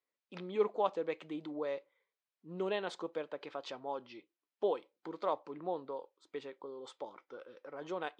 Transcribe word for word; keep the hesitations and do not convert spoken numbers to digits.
il miglior quarterback dei due non è una scoperta che facciamo oggi. Poi, purtroppo, il mondo, specie quello dello sport, eh, ragiona